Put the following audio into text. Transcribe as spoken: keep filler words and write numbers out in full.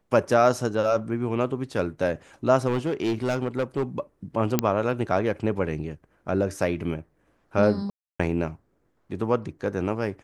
पचास हजार भी, भी होना तो भी चलता है। ला समझो एक लाख, मतलब तो पाँच सौ बारह लाख निकाल के रखने पड़ेंगे अलग साइड में हर हम्म। महीना। ये तो बहुत दिक्कत है ना भाई।